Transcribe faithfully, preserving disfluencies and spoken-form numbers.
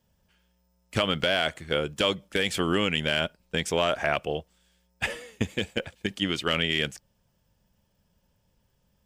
coming back. Uh, Doug, thanks for ruining that. Thanks a lot, Happel. I think he was running against